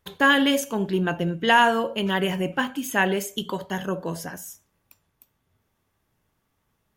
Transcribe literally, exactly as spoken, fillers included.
Costales con clima templado en áreas de pastizales y costas rocosas.